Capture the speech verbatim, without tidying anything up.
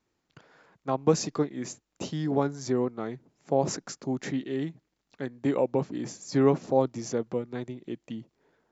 number sequence is T one zero nine four six two three A and date of birth is zero four December nineteen eighty